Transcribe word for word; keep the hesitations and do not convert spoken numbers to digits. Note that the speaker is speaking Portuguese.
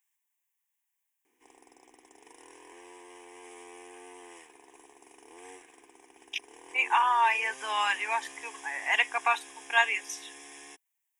Ai, adoro. Eu acho que eu era capaz de comprar esses.